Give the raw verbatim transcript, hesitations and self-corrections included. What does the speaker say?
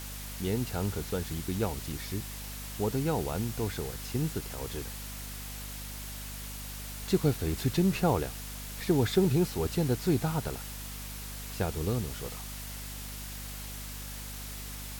勉强可算是一个药剂师，我的药丸都是我亲自调制的。这块翡翠真漂亮，是我生平所见的最大的了。夏杜勒诺说道。